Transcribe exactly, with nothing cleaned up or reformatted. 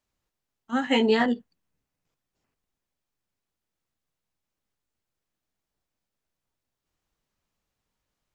Ah, genial.